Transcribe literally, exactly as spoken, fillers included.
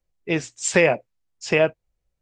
es SEAT. SEAT